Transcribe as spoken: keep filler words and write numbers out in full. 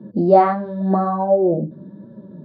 ยังเมา